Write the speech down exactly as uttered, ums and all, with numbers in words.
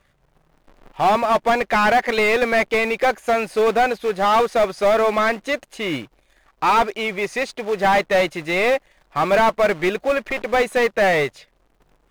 हम अपन कारक लेल मैकेनिकक संशोधन सुझाव सबसँ रोमांचित छी। आब ई विशिष्ट बुझाइत अछि जे हमरा पर बिल्कुल फिट बैसैत अछि।